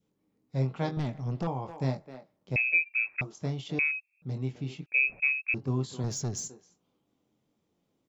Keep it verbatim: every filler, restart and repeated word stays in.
And climate on top of that can be substantial beneficial to those stresses.